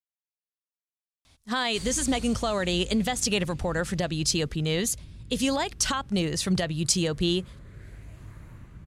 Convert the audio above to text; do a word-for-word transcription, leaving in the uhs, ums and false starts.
Hi, this is Megan Cloherty, investigative reporter for W T O P News. If you like top news from W T O P,